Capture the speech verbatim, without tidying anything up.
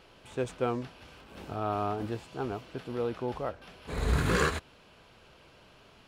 system, uh, and just, I don't know, just a really cool car.